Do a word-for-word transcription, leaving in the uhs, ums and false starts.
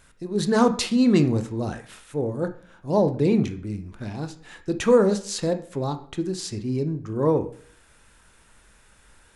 It was now teeming with life, for, all danger being past, the tourists had flocked to the city in droves.